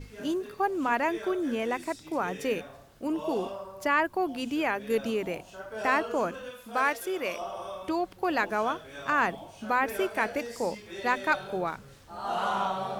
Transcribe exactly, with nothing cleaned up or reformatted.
ᱤᱧ ᱠᱷᱚᱱ ᱢᱟᱨᱟᱝ ᱠᱩᱧ ᱧᱮᱞ ᱟᱠᱟᱫ ᱠᱚᱣᱟ ᱡᱮ ᱩᱱᱠᱩ ᱪᱟᱨ ᱠᱚ ᱜᱤᱰᱤᱭᱟ ᱜᱟᱹᱰᱭᱟᱹ ᱨᱮ, ᱛᱟᱨᱯᱚᱨ ᱵᱟᱹᱲᱥᱤ ᱨᱮ ᱴᱳᱯ ᱠᱚ ᱞᱟᱜᱟᱣᱟ ᱟᱨ ᱵᱟᱹᱲᱥᱤ ᱠᱟᱛᱮᱫ ᱠᱚ ᱨᱟᱠᱟᱵ ᱠᱚᱣᱟ ᱾